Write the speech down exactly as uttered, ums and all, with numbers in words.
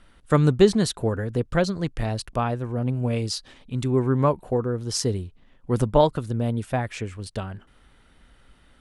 From the business quarter, they presently passed by the running ways into a remote quarter of the city, where the bulk of the manufactures was done.